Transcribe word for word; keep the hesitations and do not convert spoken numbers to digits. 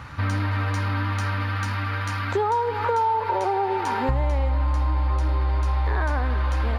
Don't go away.